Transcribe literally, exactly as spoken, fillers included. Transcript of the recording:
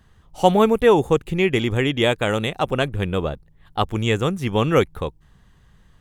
সময়মতে ঔষধখিনিৰ ডেলিভাৰী দিয়াৰ কাৰণে আপোনাক ধন্যবাদ। আপুনি এজন জীৱন ৰক্ষক।